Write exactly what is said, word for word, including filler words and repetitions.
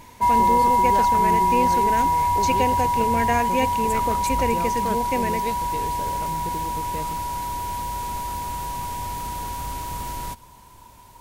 अपन दूध हो गया तो इसमें मैंने तीन सौ ग्राम चिकन का कीमा डाल दिया। कीमे को अच्छी तरीके से धो के मैंने